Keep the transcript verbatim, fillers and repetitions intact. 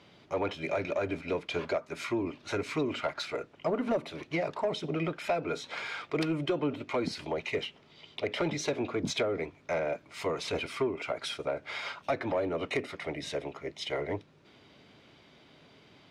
I went to the, I'd, I'd have loved to have got the Fruil, set of Fruil tracks for it. I would have loved to. Yeah, of course, it would have looked fabulous. But it would have doubled the price of my kit. Like twenty-seven quid sterling uh, for a set of Fruil tracks for that. I can buy another kit for twenty-seven quid sterling.